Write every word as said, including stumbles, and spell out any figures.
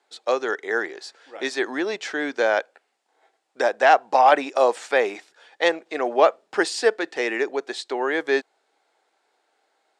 other areas. Right. Is it really true that that that body of faith, and you know what precipitated it with the story of Israel,